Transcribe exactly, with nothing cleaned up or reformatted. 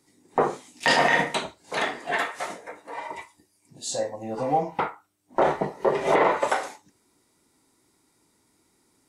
The same on the other one.